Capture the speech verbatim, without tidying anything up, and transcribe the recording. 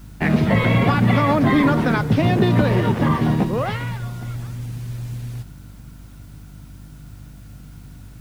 Popcorn, peanuts, and a candy glaze.